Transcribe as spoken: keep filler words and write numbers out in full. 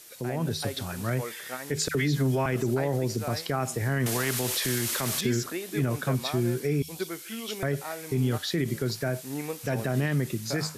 the longest of time, right? It's the reason why the Warhols, the Basquiats, the Haring were able to come to, you know, come to age, right, in New York City, because that that dynamic existed.